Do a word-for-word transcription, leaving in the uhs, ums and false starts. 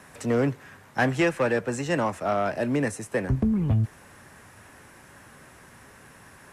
Afternoon. I'm here for the position of uh, admin assistant.